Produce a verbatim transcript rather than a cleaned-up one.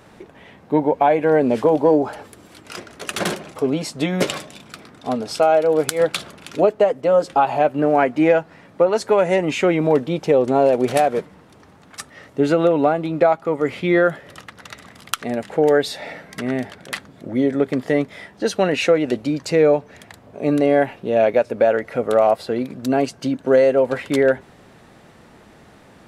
Go-Go Eider and the Go-Go police dude on the side over here. What that does, I have no idea. But let's go ahead and show you more details now that we have it. There's a little landing dock over here. And of course, yeah, weird looking thing. Just want to show you the detail in there. Yeah, I got the battery cover off. So you, nice deep red over here.